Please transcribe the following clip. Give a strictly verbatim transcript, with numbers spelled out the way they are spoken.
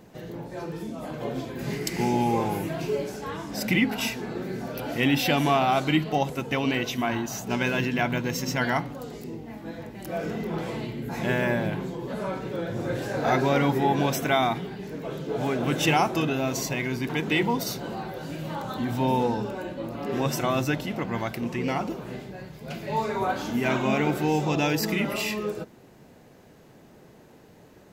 O script, ele chama abrir porta telnet, mas na verdade ele abre a D S S H. É, agora eu vou mostrar, vou, vou tirar todas as regras do I P Tables e vou mostrá-las aqui para provar que não tem nada. E agora eu vou rodar o script.